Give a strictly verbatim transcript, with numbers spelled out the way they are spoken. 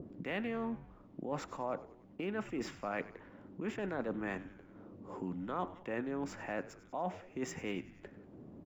Daniel was caught in a fistfight with another man, who knocked Daniel's hat off his head.